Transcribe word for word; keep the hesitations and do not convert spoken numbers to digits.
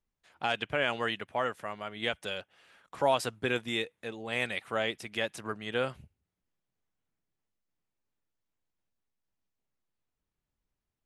Uh, depending on where you departed from, I mean, you have to cross a bit of the Atlantic, right, to get to Bermuda.